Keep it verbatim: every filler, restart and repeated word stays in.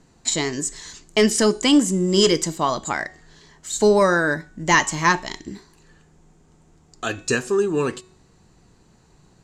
And so things needed to fall apart for that to happen. I definitely want to